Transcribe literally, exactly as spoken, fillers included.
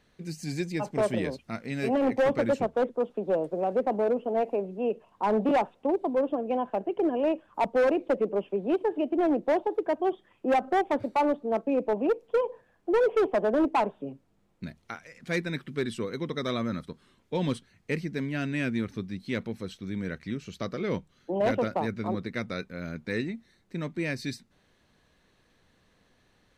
Στη συζήτηση για τις προσφυγές. Είναι, είναι λοιπόν σε αυτές τις προσφυγές. Δηλαδή θα μπορούσε να έχει βγει αντί αυτού, θα μπορούσε να βγει ένα χαρτί και να λέει απορρίψτε την προσφυγή σας γιατί είναι ανυπόστατη, καθώς η απόφαση πάνω στην οποία υποβλήθηκε δεν υφίσταται, δεν υπάρχει. Ναι, θα ήταν εκ του περισσό. Εγώ το καταλαβαίνω αυτό. Όμως έρχεται μια νέα διορθωτική απόφαση του Δήμου Ηρακλείου, σωστά τα λέω, ναι, για, τα, για τα δημοτικά τα, ε, τέλη, την οποία εσείς